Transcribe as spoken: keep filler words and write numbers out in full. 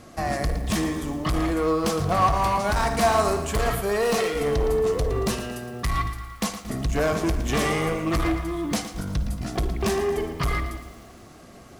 She's waiting long, I got the traffic, traffic jam blues.